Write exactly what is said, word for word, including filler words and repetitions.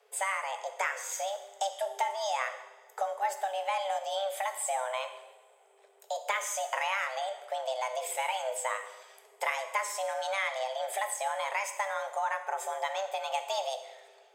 alzare i tassi e tuttavia con questo livello di inflazione i tassi reali, quindi la differenza tra i tassi nominali e l'inflazione, restano ancora profondamente negativi.